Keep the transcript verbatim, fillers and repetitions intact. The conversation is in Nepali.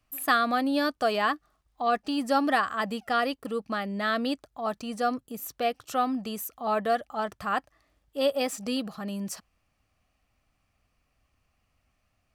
सामान्यतया, अटिजम र आधिकारिक रूपमा नामित अटिजम स्पेक्ट्रम डिसअर्डर अर्थात् एएसडी भनिन्छ।